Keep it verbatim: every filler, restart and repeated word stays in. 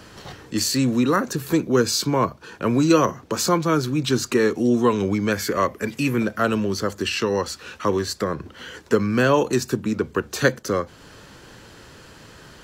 You see, we like to think we're smart, and we are, but sometimes we just get it all wrong and we mess it up, and even the animals have to show us how it's done. The male is to be the protector